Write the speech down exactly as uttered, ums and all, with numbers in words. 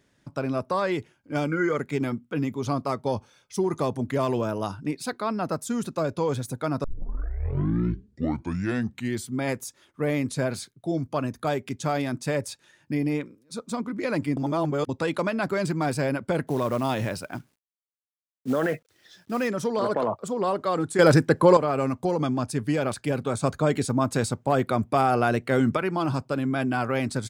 tai New Yorkin, niin kuin sanotaanko, suurkaupunkialueella, niin sä kannatat syystä tai toisesta, kannatat Yankees, Mets, Rangers, kumppanit, kaikki Giants, Jets, niin, niin se, se on kyllä mielenkiintoinen, mutta Ika, mennäänkö ensimmäiseen perkkulaudan aiheeseen? Noniin. No niin, no sulla, alka, sulla alkaa nyt siellä sitten Coloradon kolmen matsin vieraskiertue, sä oot kaikissa matseissa paikan päällä, eli ympäri Manhattanin mennään Rangers,